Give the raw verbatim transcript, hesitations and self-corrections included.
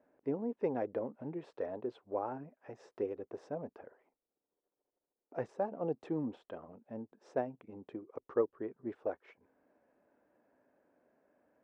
The only thing I don't understand is why I stayed at the cemetery. I sat on a tombstone and sank into appropriate reflection.